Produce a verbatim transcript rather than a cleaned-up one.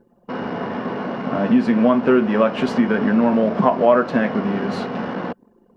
uh, using one-third the electricity that your normal hot water tank would use.